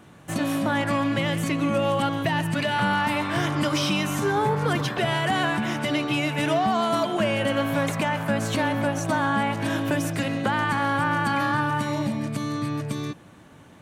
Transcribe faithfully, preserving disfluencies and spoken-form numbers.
To find romance to grow up fast, but I know she is so much better than to give it all away to the first guy, first try, first lie, first goodbye.